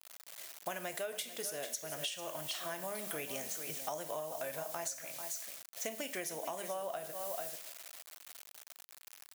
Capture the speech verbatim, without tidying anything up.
One of my go-to desserts when I'm short on time or ingredients is olive oil over ice cream. Simply drizzle olive oil over